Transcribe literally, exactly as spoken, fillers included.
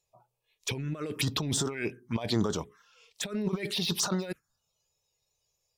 정말로 뒤통수를 맞은 거죠. 천구백칠십삼 년